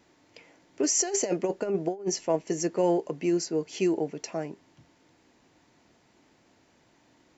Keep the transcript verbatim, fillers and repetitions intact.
Bruises and broken bones from physical abuse will heal over time.